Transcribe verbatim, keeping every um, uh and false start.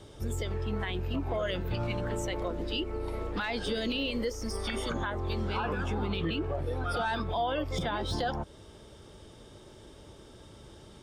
seventeen nineteen for M Phil Clinical Psychology. My journey in this institution has been very rejuvenating. So I'm all charged up